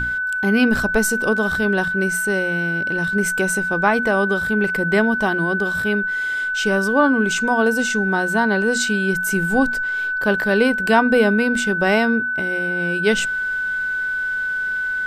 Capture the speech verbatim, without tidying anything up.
אני מחפשת עוד דרכים להכניס, להכניס כסף הביתה, עוד דרכים לקדם אותנו, עוד דרכים שיעזרו לנו לשמור על איזשהו מאזן, על איזושהי יציבות כלכלית, גם בימים שבהם אה, יש